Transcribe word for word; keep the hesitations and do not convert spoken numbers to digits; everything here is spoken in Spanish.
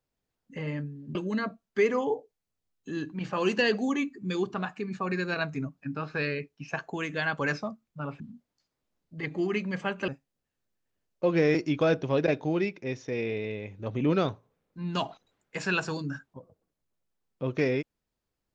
Eh, alguna, pero l- mi favorita de Kubrick me gusta más que mi favorita de Tarantino. Entonces, quizás Kubrick gana por eso. No lo sé. De Kubrick me falta. Ok, ¿y cuál es tu favorita de Kubrick? ¿Es eh, dos mil uno? No, esa es la segunda. Ok.